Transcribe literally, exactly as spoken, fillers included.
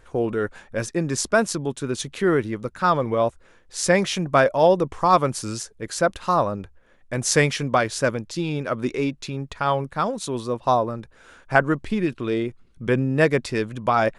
holder as indispensable to the security of the Commonwealth, sanctioned by all the provinces except Holland, and sanctioned by seventeen of the eighteen town councils of Holland, had repeatedly been negatived by